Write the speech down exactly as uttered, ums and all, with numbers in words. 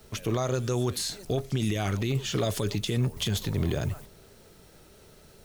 Nu știu, la Rădăuț opt miliarde și la Fălticeni cinci sute de milioane.